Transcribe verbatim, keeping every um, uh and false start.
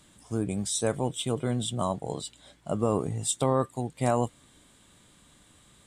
including several children's novels about historical California.